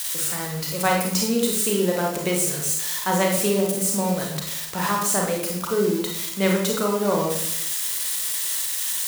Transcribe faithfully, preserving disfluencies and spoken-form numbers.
And if I continue to feel about the business as I feel at this moment, perhaps I may conclude never to go at all.